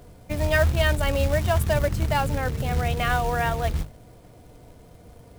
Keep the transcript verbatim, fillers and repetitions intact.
Cruising R P Ms, I mean, we're just over two thousand R P M right now. We're at like